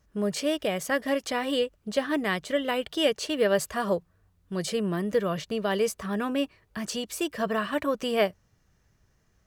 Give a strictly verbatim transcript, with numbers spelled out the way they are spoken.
मुझे एक ऐसा घर चाहिए जहाँ नेचुरल लाइट की अच्छी व्यवस्था हो। मुझे मंद रोशनी वाले स्थानों में अजीब सी घबराहट होती है।